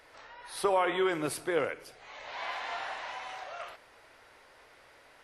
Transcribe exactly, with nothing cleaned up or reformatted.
So are you in the Spirit.